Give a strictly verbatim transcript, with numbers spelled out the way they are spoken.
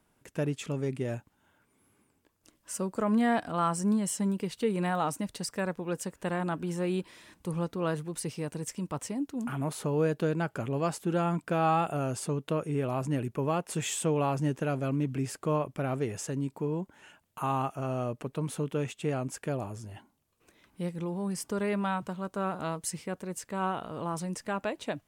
který člověk je. Jsou kromě lázní Jeseník ještě jiné lázně v České republice, které nabízejí tuhletu léčbu psychiatrickým pacientům? Ano, jsou. Je to jedna Karlova Studánka, jsou to i lázně Lipova, což jsou lázně teda velmi blízko právě Jeseníku, a potom jsou to ještě Janské lázně. Jak dlouhou historii má tahleta psychiatrická lázeňská péče?